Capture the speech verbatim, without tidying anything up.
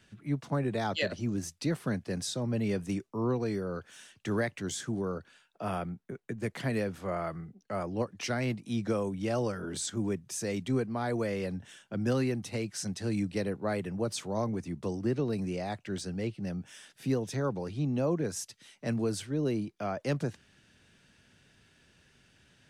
You pointed out yes. that he was different than so many of the earlier directors who were um, the kind of um, uh, giant ego yellers who would say, do it my way, and a million takes until you get it right, and what's wrong with you, belittling the actors and making them feel terrible. He noticed and was really uh, empathetic